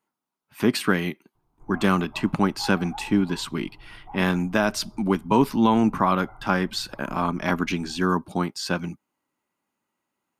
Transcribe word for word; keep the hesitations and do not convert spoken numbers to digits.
Fixed rate, we're down to two point seven two this week. And that's with both loan product types um, averaging zero point seven